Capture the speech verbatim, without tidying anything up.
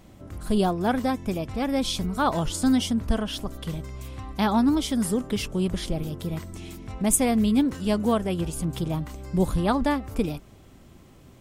Хыяллар да, теләкләр дә чынга ашсын өчен тырышлык кирәк. Ә аның өчен зур көч куеп эшләргә кирәк. Мәсәлән, минем Ягуарда йөрисем килә. Бу хыял да, теләк.